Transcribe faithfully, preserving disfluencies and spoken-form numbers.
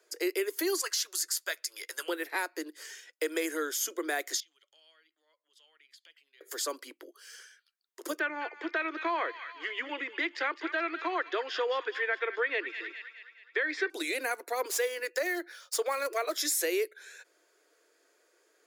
And it, it feels like she was expecting it. And then when it happened, it made her super mad because she would already was already expecting it for some people. But put that on put that on the card. You you want to be big time? Put that on the card. Don't show up if you're not going to bring anything. Very simple. You didn't have a problem saying it there, so why not, why don't you say it